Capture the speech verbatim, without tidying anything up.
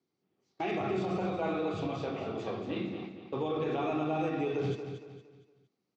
काहीँ भारतीय संस्थाको कारणले गर्दा समस्या भएको छ भने तपाईँहरूले जाँदा नजाँदै